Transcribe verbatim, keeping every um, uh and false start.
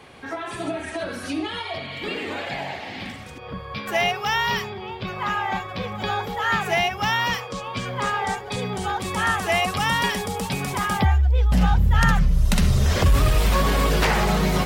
Across the West Coast, united! We win! Say what? The power of the people don't stop! Say what? The power of the people don't stop! Say what? The power of the people don't stop!